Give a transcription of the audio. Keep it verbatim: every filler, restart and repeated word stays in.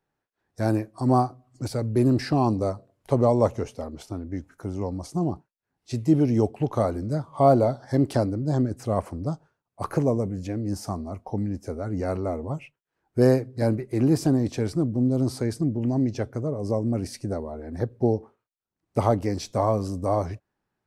Yani ama mesela benim şu anda, tabii Allah göstermesin hani büyük bir kriz olmasın ama ciddi bir yokluk halinde hala hem kendimde hem etrafımda akıl alabileceğim insanlar, komüniteler, yerler var. Ve yani bir elli sene içerisinde bunların sayısının bulunamayacak kadar azalma riski de var. Yani hep bu daha genç, daha hızlı, daha